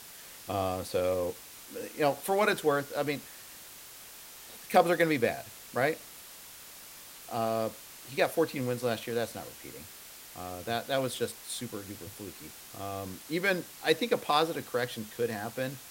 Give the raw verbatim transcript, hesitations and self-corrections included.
Uh, so, you know, for what it's worth, I mean, the Cubs are going to be bad, right? Uh, he got fourteen wins last year. That's not repeating. Uh, that that was just super duper fluky. Um, even I think a positive correction could happen